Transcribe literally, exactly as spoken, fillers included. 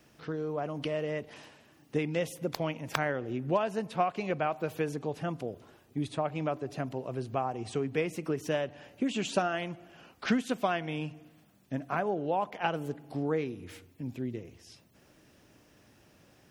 crew. I don't get it. They missed the point entirely. He wasn't talking about the physical temple. He was talking about the temple of his body. So he basically said, here's your sign, crucify me, and I will walk out of the grave in three days.